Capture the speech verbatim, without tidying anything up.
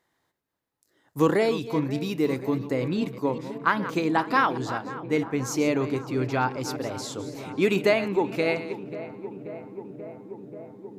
Vorrei condividere con te, Mirko, anche la causa del pensiero che ti ho già espresso. Io ritengo che